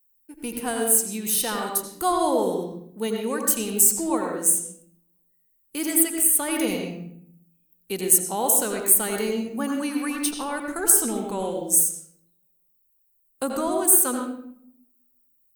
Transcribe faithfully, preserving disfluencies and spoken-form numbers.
Because you shout "Goal" when your team scores. It is exciting. It is also exciting when we reach our personal goals. A goal is some